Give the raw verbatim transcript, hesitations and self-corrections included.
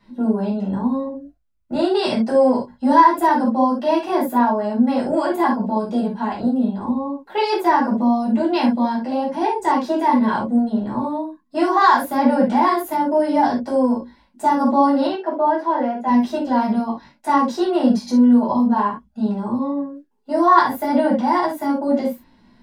รูไว้นี่เนาะนี่นี่ตัวยัวจากบอแก้แค่สาวเมอูจากบอตีดพาอีนี่เนาะครีจากบอดูเนบัวเกลเพจากขี้ดานาบุนี่เนาะยูฮะเซดูดาเซบุยอตัวจากบอนี้กบอทอเลจากขี้กลาโดจากขี้นี่จูลูอบานี่เนาะยูฮะเซดูดาเซบุด